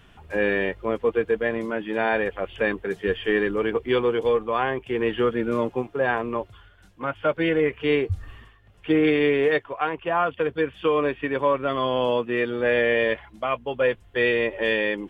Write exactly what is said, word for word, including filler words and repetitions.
eh, come potete ben immaginare fa sempre piacere, lo ric- io lo ricordo anche nei giorni di non compleanno, ma sapere che che ecco anche altre persone si ricordano del eh, Babbo Beppe eh,